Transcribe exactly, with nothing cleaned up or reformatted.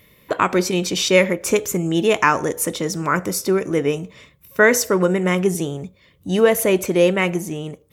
The opportunity to share her tips in media outlets such as Martha Stewart Living, First for Women magazine, U S A Today magazine,